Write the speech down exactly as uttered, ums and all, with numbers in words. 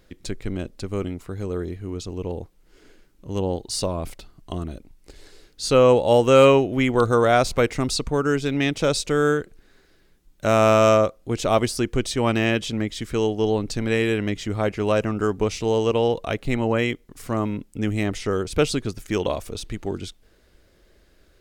to commit to voting for Hillary, who was a little, a little soft on it. So although we were harassed by Trump supporters in Manchester, uh, which obviously puts you on edge and makes you feel a little intimidated and makes you hide your light under a bushel a little, I came away from New Hampshire, especially because the field office, people were just